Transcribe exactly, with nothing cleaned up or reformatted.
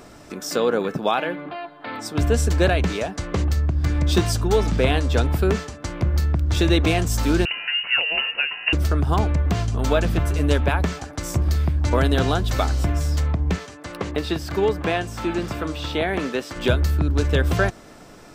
Soda with water. So is this a good idea? Should schools ban junk food? Should they ban students from home? Well, what if it's in their backpacks or in their lunch boxes? And should schools ban students from sharing this junk food with their friends?